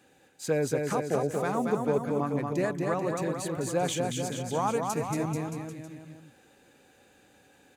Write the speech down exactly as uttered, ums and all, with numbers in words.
says a couple found the book among a dead relative's possessions and brought it to him